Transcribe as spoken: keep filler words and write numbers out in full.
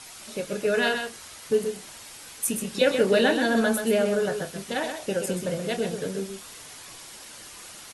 Porque ahora, pues, si, si quiero que huela, nada más le abro la tapita, pero sin prenderla. Entonces